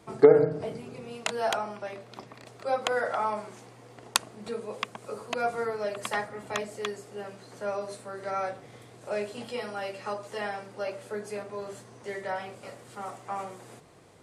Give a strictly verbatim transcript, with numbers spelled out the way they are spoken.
Good. I think it means that um like whoever um devo whoever like sacrifices themselves for God, like he can like help them. Like for example, if they're dying from um